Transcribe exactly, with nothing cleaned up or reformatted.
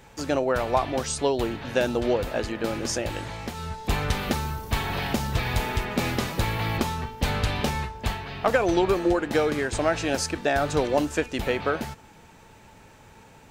This is going to wear a lot more slowly than the wood as you're doing the sanding. I've got a little bit more to go here, so I'm actually going to skip down to a one fifty paper.